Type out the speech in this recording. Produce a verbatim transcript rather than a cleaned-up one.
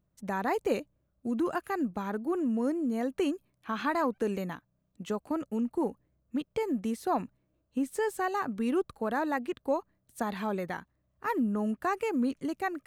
ᱫᱟᱨᱟᱭᱛᱮ ᱩᱫᱩᱜ ᱟᱠᱟᱱ ᱵᱟᱨᱜᱩᱱ ᱢᱟᱹᱱ ᱧᱮᱞᱛᱮᱧ ᱦᱟᱦᱟᱲᱟ ᱩᱛᱟᱹᱨ ᱞᱮᱱᱟ ᱡᱚᱠᱷᱚᱱ ᱩᱱᱠᱩ ᱢᱤᱫᱴᱟᱝ ᱫᱤᱥᱚᱢ ᱦᱤᱸᱥᱟᱹ ᱥᱟᱞᱟᱜ ᱵᱤᱨᱩᱫᱷ ᱠᱚᱨᱟᱣ ᱞᱟᱹᱜᱤᱫ ᱠᱚ ᱥᱟᱨᱦᱟᱣ ᱞᱮᱫᱟ ᱟᱨ ᱱᱚᱝᱠᱟᱜᱮ ᱢᱤᱫ ᱞᱮᱠᱟᱱ